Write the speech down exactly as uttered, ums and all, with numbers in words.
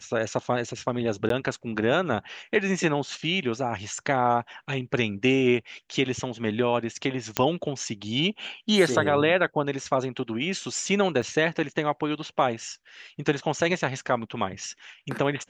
essa, essa fa- essas famílias brancas com grana, eles ensinam os filhos a arriscar, a empreender, que eles são os melhores, que eles vão conseguir. E essa Sim. galera, quando eles fazem tudo isso, se não der certo, eles têm o apoio dos pais. Então eles conseguem se arriscar muito mais. Então eles